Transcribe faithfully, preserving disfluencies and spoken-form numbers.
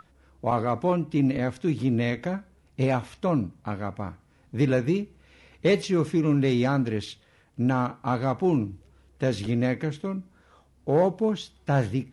Ο αγαπών την εαυτού γυναίκα εαυτόν αγαπά. Δηλαδή έτσι οφείλουν, λέει, οι άντρες να αγαπούν τας γυναίκας των όπως τα δικά